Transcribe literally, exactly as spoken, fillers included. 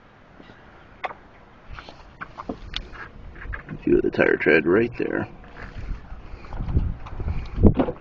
A few of the tire tread right there.